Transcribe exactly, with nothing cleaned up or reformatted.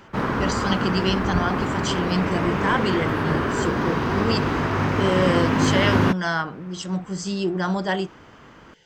Persone che diventano anche facilmente irritabili all'inizio, per cui, ehm, c'è una diciamo così, una modali